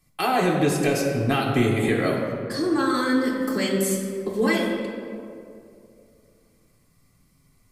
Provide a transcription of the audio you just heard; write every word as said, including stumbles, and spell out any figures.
I have discussed not being a hero. Come on, Quince. What